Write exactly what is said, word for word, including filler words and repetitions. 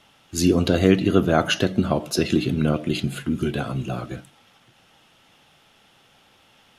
Sie unterhält ihre Werkstätten hauptsächlich im nördlichen Flügel der Anlage.